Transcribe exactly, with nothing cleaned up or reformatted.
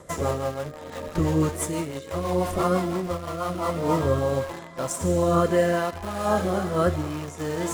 tut sich auf einmal das Tor der Paradieses